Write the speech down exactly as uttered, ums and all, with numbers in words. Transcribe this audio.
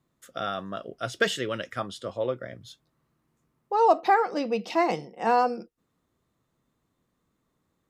um, especially when it comes to holograms? Well, apparently we can. Um,